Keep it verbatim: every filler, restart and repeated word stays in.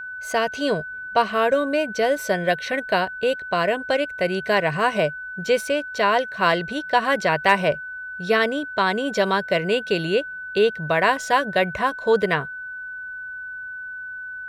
साथियों, पहाड़ों में जल संरक्षण का एक पारंपरिक तरीका रहा है, जिसे चाल खाल भी कहा जाता है, यानी पानी जमा करने के लिए एक बड़ा सा गड्ढा खोदना।